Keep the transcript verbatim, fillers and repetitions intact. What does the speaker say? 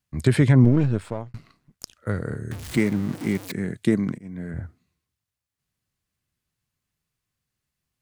Det fik han mulighed for øh, gennem, et, øh, gennem en... Øh,